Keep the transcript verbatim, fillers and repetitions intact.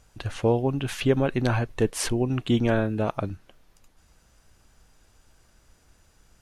der Vorrunde viermal innerhalb der Zonen gegeneinander an.